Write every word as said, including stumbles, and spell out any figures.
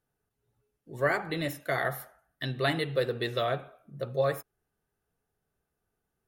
Wrapped in a scarf and blinded by the blizzard, the boy